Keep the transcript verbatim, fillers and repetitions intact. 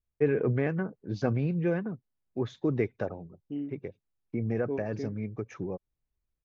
फिर मैं ना जमीन जो है ना उसको देखता रहूंगा, हम्म। ठीक है, कि मेरा पैर ओके। जमीन को छुआ,